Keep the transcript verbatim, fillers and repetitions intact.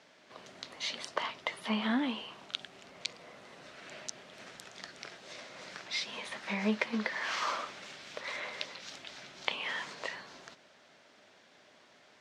She's back to say hi. She is a very good girl. And